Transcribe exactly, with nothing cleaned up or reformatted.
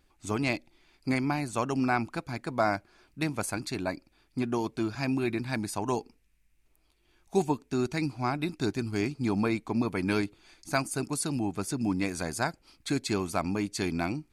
Gió nhẹ, ngày mai gió Đông Nam cấp hai, cấp ba, đêm và sáng trời lạnh, nhiệt độ từ hai mươi đến hai mươi sáu độ. Khu vực từ Thanh Hóa đến Thừa Thiên Huế nhiều mây, có mưa vài nơi, sáng sớm có sương mù và sương mù nhẹ rải rác, trưa chiều giảm mây trời nắng,